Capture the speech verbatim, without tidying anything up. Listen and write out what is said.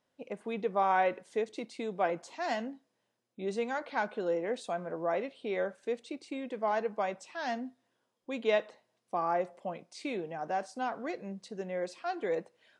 if we divide fifty-two by ten using our calculator, so I'm going to write it here, fifty-two divided by ten, we get five point two. Now that's not written to the nearest hundredth,